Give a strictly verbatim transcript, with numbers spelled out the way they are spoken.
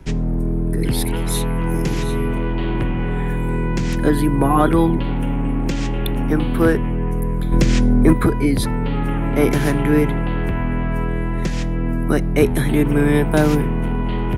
This is easy. As the model input, input is eight hundred, like eight hundred milliamp hour.